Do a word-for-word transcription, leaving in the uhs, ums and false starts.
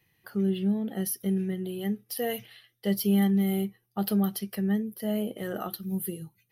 La colisión es inminente, detiene automáticamente el automóvil.